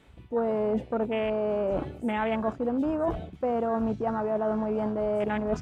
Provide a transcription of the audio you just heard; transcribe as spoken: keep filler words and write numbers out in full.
Pues porque me habían cogido en Vigo, pero mi tía me había hablado muy bien de la universidad